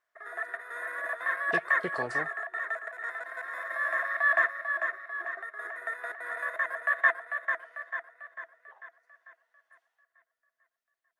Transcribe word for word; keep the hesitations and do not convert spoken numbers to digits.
Che, che cosa?